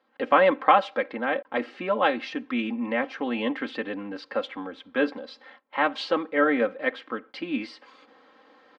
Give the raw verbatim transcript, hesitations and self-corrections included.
If I am prospecting, I, I feel I should be naturally interested in this customer's business, have some area of expertise